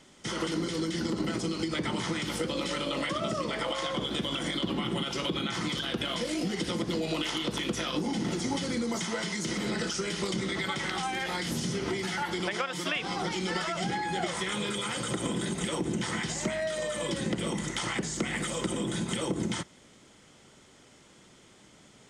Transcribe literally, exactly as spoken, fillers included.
In the middle and niggas bouncing on me like I was playing the fiddle and riddle and random. See like how I dabble and nibble and handle the rock when I dribble and I feel like dough. Niggas don't know I'm on the heels and tell. If you already know my swag is beating like a trampoline, nigga, I bounce like sipping. Then go to sleep. You know I think you niggas that be sounding like oh, let's go, crack, smack, oh, let's go, crack, smack, oh, let's go.